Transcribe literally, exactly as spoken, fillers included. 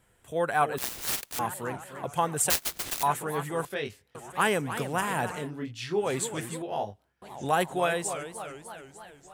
poured out an offering upon the sacrificial offering of your faith. I am glad and rejoice with you all. Likewise,